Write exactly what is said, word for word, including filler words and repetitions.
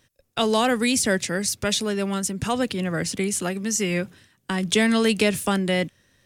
a lot of researchers, especially the ones in public universities like Mizzou, uh, generally get funded